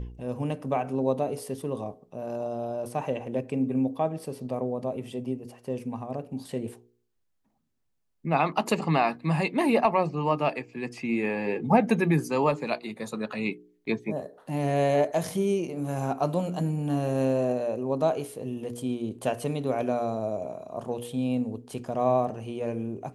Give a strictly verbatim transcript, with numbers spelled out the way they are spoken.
آه، هناك بعض الوظائف ستلغى، آه، صحيح، لكن بالمقابل ستظهر وظائف جديدة تحتاج مهارات مختلفة. نعم، أتفق معك. ما هي, ما هي أبرز الوظائف التي آه، مهددة بالزوال في رأيك يا صديقي ياسين؟ آه، أخي، آه، أظن أن آه، الوظائف التي تعتمد على الروتين والتكرار هي الأكثر